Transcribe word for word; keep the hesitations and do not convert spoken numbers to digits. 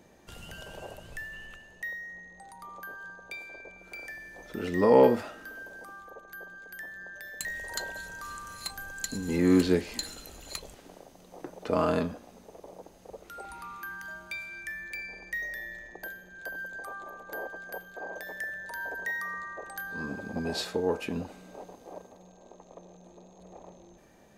So there's love, music, time. Misfortune.